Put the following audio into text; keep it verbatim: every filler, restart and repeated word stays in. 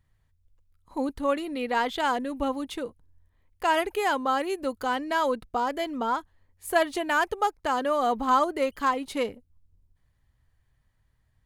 હું થોડી નિરાશા અનુભવું છું કારણ કે અમારી દુકાનના ઉત્પાદનમાં સર્જનાત્મકતાનો અભાવ દેખાય છે.